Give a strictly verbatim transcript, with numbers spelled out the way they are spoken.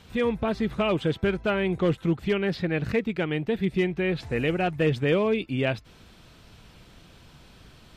Passive House, experta en construcciones energéticamente eficientes, celebra desde hoy y hasta